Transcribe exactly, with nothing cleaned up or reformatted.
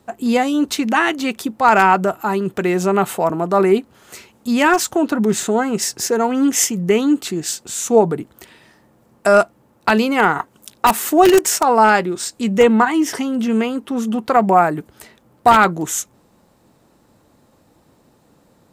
e a entidade equiparada à empresa na forma da lei, e as contribuições serão incidentes sobre uh, a linha A, a folha de salários e demais rendimentos do trabalho pagos